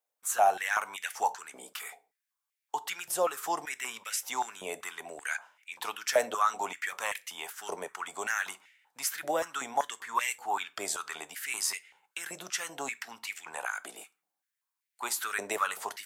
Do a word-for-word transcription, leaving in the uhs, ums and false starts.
alle armi da fuoco nemiche. Ottimizzò le forme dei bastioni e delle mura, introducendo angoli più aperti e forme poligonali, distribuendo in modo più equo il peso delle difese e riducendo i punti vulnerabili. Questo rendeva le fortificazioni